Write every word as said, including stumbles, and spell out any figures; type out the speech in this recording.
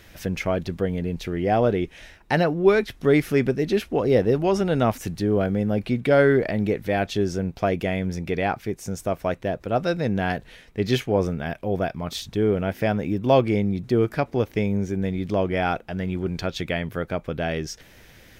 and tried to bring it into reality, and it worked briefly, but there just yeah there wasn't enough to do. I mean, like, you'd go and get vouchers and play games and get outfits and stuff like that, but other than that, there just wasn't that all that much to do. And I found that you'd log in, you'd do a couple of things, and then you'd log out, and then you wouldn't touch a game for a couple of days.